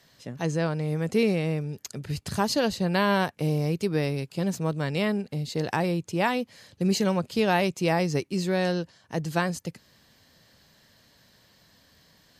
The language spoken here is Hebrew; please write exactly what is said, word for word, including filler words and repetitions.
אז זהו, אני האמתי, בפתחה של השנה הייתי בכנס מאוד מעניין של איי איי טי איי. למי שלא מכיר, איי איי טי איי זה Israel Advanced Technology.